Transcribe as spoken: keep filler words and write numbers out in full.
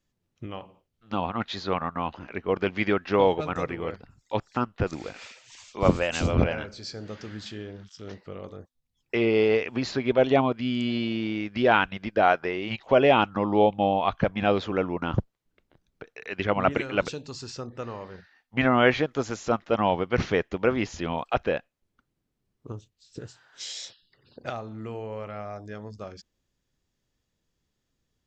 No, No, non ci sono, no. Ricordo il videogioco, ma non ottantadue. ricordo. ottantadue. Va bene, va bene. Eh, ci sei andato vicino, sì, però dai. E visto che parliamo di, di anni, di date, in quale anno l'uomo ha camminato sulla Luna? Eh, Diciamo la, pri- la- millenovecentosessantanove. millenovecentosessantanove, perfetto, bravissimo. A te. Allora, andiamo, dai.